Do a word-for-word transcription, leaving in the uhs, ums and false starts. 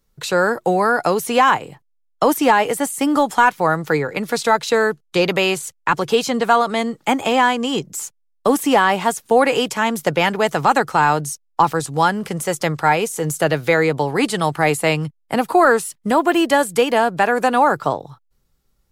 or O C I. O C I is a single platform for your infrastructure, database, application development, and A I needs. O C I has four to eight times the bandwidth of other clouds, offers one consistent price instead of variable regional pricing, and of course, nobody does data better than Oracle.